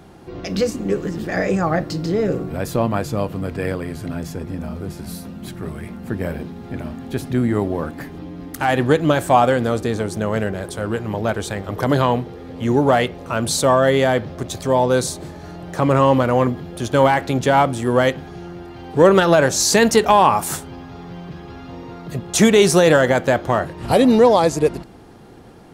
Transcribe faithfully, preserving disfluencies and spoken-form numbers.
I just knew it was very hard to do. I saw myself in the dailies and I said, you know, this is screwy, forget it, you know, just do your work. I had written my father, in those days there was no internet, so I written him a letter saying, I'm coming home, you were right, I'm sorry I put you through all this, coming home, I don't want to, there's no acting jobs, you were right. Wrote him that letter, sent it off, and two days later I got that part. I didn't realize it at the